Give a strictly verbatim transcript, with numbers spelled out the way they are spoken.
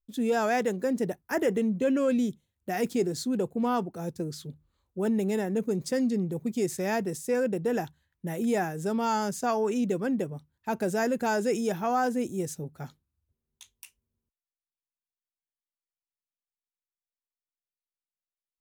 Juyawa ya danganta da adadin daloli da ake da su da kuma buƙatar su. Wannan yana nufin canjin da kuke saya da sayar da dala na iya zama sa'o'i daban-daban. Haka zalika zai iya hawa zai iya sauka.